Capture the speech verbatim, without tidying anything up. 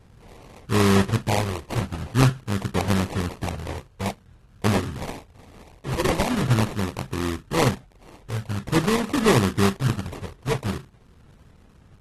えー、答えを書いてですね、えー、ちょっとお話をしたいなと思います。これは何の話なのかというと、えー、この途上国上の業界力ですよ。よく、